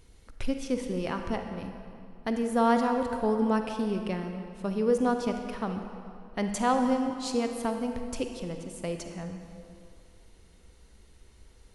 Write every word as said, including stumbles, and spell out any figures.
piteously up at me, and desired I would call the Marquis again, for he was not yet come, and tell him she had something particular to say to him.